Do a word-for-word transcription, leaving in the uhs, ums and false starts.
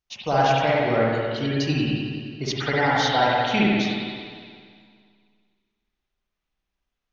Splash word Q T is pronounced like cute.